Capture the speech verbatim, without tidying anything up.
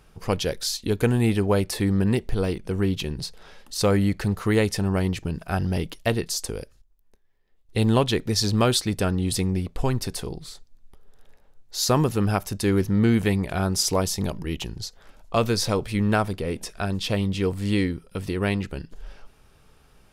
projects, you're going to need a way to manipulate the regions so you can create an arrangement and make edits to it. In Logic, this is mostly done using the pointer tools. Some of them have to do with moving and slicing up regions. Others help you navigate and change your view of the arrangement.